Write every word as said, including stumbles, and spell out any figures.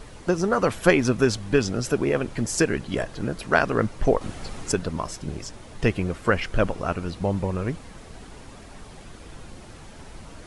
"There's another phase of this business that we haven't considered yet, and it's rather important," said Demosthenes, taking a fresh pebble out of his bonbonnerie.